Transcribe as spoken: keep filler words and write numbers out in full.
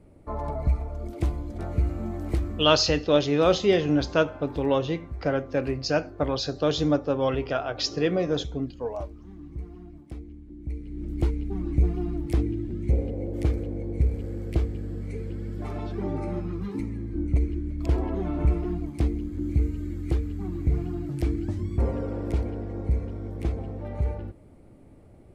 La cetoacidosi és un estat patològic caracteritzat per la cetosi metabòlica extrema i descontrolada.